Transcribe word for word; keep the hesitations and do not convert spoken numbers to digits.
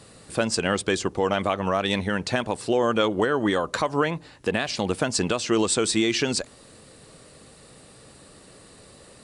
Defense and Aerospace Report. I'm Vago Muradian here in Tampa, Florida, where we are covering the National Defense Industrial Association's